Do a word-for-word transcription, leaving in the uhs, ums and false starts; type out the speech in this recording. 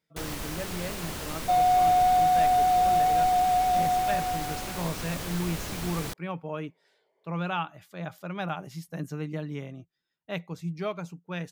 degli alieni, un'altra persona che con te, questo collega, è esperto in queste cose e lui è sicuro che prima o poi troverà e, f- e affermerà l'esistenza degli alieni. Ecco, si gioca su questo.